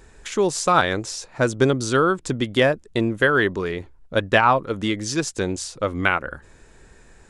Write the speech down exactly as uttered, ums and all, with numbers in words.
Actual science has been observed to beget invariably a doubt of the existence of matter.